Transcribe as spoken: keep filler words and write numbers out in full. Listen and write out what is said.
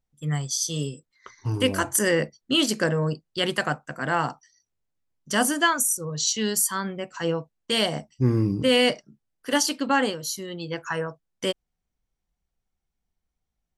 いけないし、で、かうん。つ、ミュージカルをやりたかったから、ジャズダンスを週さんで通って、うん。で、クラシックバレエを週にで通って、